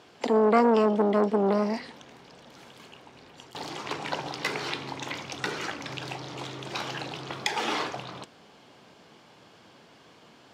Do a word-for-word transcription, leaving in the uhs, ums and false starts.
Tenang ya bunda-bunda.